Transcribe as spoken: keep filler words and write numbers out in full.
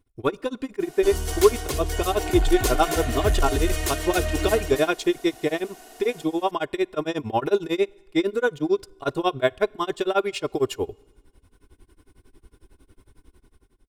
વૈકલ્પિક રીતે કોઈ તબક્કા કે જે બરાબર ન ચાલે અથવા ચૂકાઈ ગયા છે કે કેમ તે જોવા માટે તમે મોડલને કેન્દ્ર જૂથ અથવા બેઠકમાં ચલાવી શકો છો.